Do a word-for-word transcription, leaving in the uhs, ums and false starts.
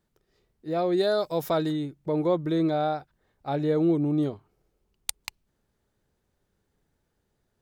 Yauye ofali kponggo blenga aliangu nunio.